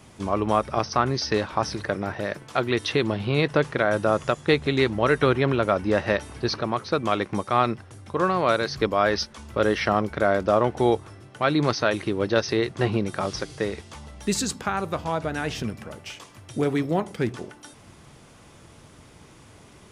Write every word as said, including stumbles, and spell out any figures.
मालूमात आसानी से हासिल करना है। अगले छह महीने तक किराएदार तबके के लिए मॉरेटोरियम लगा दिया है, जिसका मकसद मालिक मकान कोरोना वायरस के बायस परेशान किराएदारों को माली मसाइल की वजह से नहीं निकाल सकते। This is part of the hibernation approach, where we want people